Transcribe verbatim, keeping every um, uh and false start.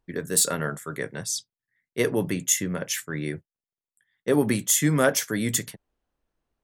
of this unearned forgiveness, it will be too much for you. It will be too much for you to